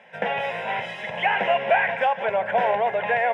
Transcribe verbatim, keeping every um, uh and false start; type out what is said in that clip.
Got her backed up in a corner of the damn